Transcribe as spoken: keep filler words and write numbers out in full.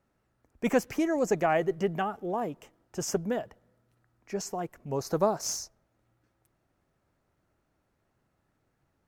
Because Peter was a guy that did not like to submit, just like most of us.